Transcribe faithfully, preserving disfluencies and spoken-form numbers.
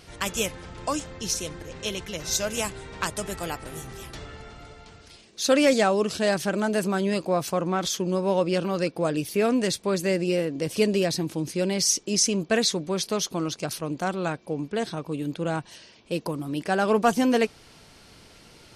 Ayer, hoy y siempre, el Eclair Soria a tope con la provincia. Soria ya urge a Fernández Mañueco a formar su nuevo gobierno de coalición después de, diez, de cien días en funciones y sin presupuestos con los que afrontar la compleja coyuntura económica. La agrupación del